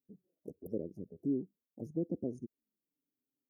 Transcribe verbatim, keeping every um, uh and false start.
de poder executiu es vota pels